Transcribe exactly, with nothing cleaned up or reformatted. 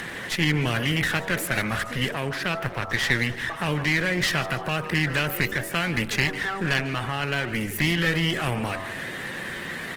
چې مالی خطر سره مخ دي او شاته پاتې شوي او ډیری شاته پاتې داسې کسان دي چې لنډمهاله ویزې لري او مال